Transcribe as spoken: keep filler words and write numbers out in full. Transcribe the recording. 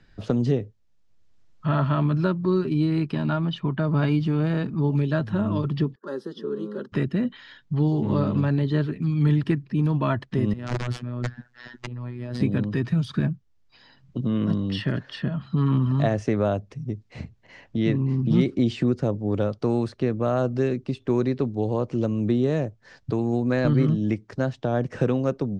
समझे? हाँ हाँ, मतलब ये क्या नाम है, छोटा भाई जो है वो मिला था, हम्म। और जो पैसे चोरी हम्म। करते थे वो हम्म। मैनेजर मिलके तीनों बांटते थे आपस में, और तीनों ये ऐसे ही हम्म। करते थे उसके। हम्म। अच्छा अच्छा, हम्म हम्म ऐसी बात थी। ये हम्म ये इशू था पूरा। तो उसके बाद की स्टोरी तो बहुत लंबी है। तो वो मैं अभी हम्म लिखना स्टार्ट करूंगा तो